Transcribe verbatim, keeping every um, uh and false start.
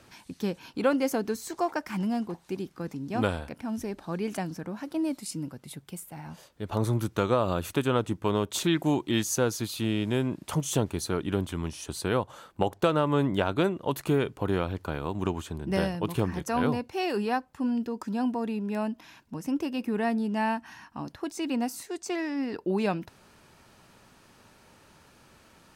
이렇게 이런 데서도 수거가 가능한 곳들이 있거든요. 네. 그러니까 평소에 버릴 장소로 확인해 두시는 것도 좋겠어요. 예, 방송 듣다가 휴대전화 뒷번호 칠구일사 쓰시는 청취자께서 이런 질문 주셨어요. 먹다 남은 약은 어떻게 버려야 할까요? 물어보셨는데 네, 어떻게 뭐 하면 될까요? 가정 내 폐의약품도 그냥 버리면 뭐 생태계 교란이나 어, 토질이나 수질 오염